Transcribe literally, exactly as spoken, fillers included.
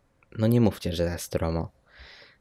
No nie mówcie, że Zastromo.